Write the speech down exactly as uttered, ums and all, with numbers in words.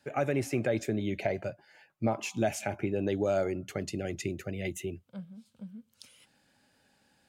I've only seen data in the U K, but much less happy than they were in twenty nineteen, twenty eighteen. Mm-hmm, mm-hmm.